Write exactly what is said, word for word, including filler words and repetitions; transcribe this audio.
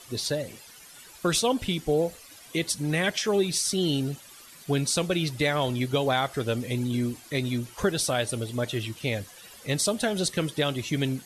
to say. For some people, it's naturally seen when somebody's down, you go after them and you and you criticize them as much as you can. And sometimes this comes down to human